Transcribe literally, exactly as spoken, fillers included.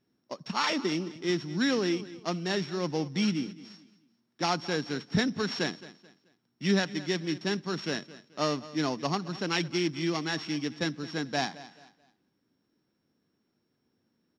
Tithing is really a measure of obedience. God says there's ten percent. You have to give me ten percent of, you know, the one hundred percent I gave you, I'm asking you to give ten percent back.